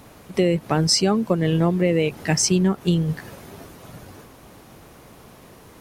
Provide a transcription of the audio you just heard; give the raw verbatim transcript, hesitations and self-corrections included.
de expansión con el nombre de Casino inc